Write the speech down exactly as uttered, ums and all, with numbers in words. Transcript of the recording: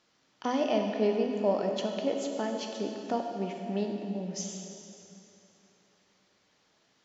I am craving for a Chocolate Sponge Cake Topped with Mint Mousse